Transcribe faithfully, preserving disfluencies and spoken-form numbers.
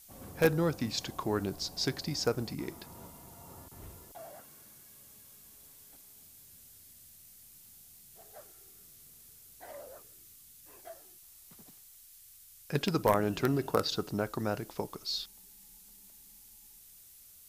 Head northeast to coordinates sixty seventy-eight. Enter the barn and turn the quest to the necromantic focus.